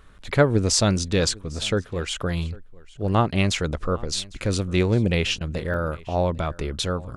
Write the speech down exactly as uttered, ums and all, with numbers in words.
To cover the sun's disk with a circular screen will not answer the purpose because of the illumination of the air all about the observer.